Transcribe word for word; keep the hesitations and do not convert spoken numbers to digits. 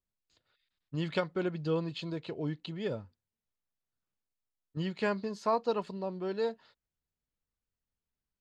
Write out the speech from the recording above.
New Camp böyle bir dağın içindeki oyuk gibi ya. New Camp'in sağ tarafından böyle